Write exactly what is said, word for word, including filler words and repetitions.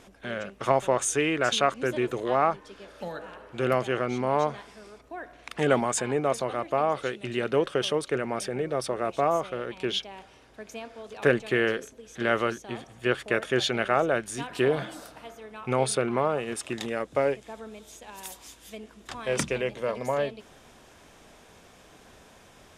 euh, renforcer la Charte des droits de l'environnement. Elle a mentionné dans son rapport. Il y a d'autres choses qu'elle a mentionnées dans son rapport, euh, que je, telles que la vérificatrice générale a dit que non seulement est-ce qu'il n'y a pas, est-ce que le gouvernement est